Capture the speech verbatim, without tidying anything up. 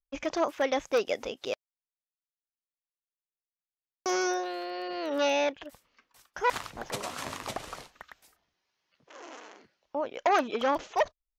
Vi ska ta och följa stigen, tänker jag. Mm, kom. Alltså, oj, oj, jag har fått